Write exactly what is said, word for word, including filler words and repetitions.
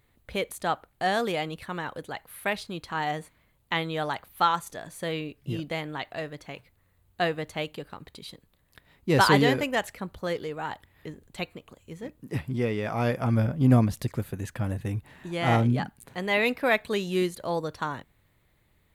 pit stop earlier and you come out with like fresh new tires and you're like faster. So you yeah. then like overtake, overtake your competition. Yeah. But so I don't think that's completely right. Is, technically, is it? Yeah, yeah. I, I'm a, you know, I'm a stickler for this kind of thing. Yeah, um, yeah. And they're incorrectly used all the time.